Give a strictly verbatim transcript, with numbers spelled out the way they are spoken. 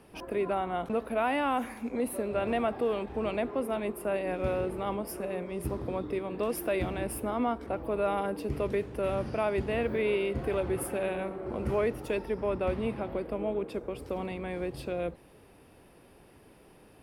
Tri dana do kraja. Mislim da nema tu puno nepoznanica jer znamo se mi s Lokomotivom dosta i ona je s nama, tako da će to biti pravi derbi i htjele bi se odvojiti četiri boda od njih ako je to moguće, pošto one imaju već